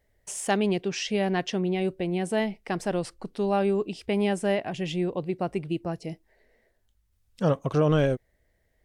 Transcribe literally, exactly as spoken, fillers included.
Sami netušia, na čo míňajú peniaze, kam sa rozkutúľajú ich peniaze a že žijú od výplaty k výplate. Áno, akože ono je